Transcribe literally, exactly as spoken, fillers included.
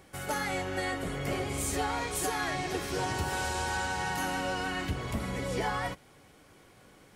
Fireman, it's your time to fly.